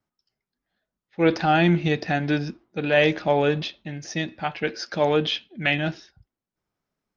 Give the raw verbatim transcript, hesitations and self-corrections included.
For a time he attended the lay college in Saint Patrick's College, Maynooth.